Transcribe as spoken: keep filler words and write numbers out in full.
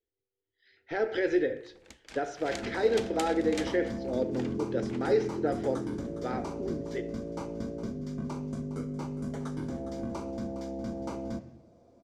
Herr Präsident, das war keine Frage der Geschäftsordnung und das meiste davon war Unsinn.